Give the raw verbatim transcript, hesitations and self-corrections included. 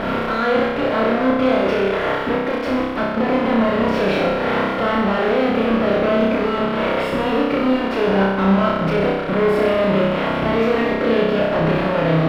ആയിരത്തി അറുന്നൂറ്റി അഞ്ചിൽ മുത്തച്ഛൻ അക്ബറിന്റെ മരണശേഷം താൻ വളരെയധികം പരിപാലിക്കുകയും സ്നേഹിക്കുകയും ചെയ്ത അമ്മ ജഗത് ഗോസായിയുടെ പരിചരണത്തിലേക്ക് അദ്ദേഹം മടങ്ങി.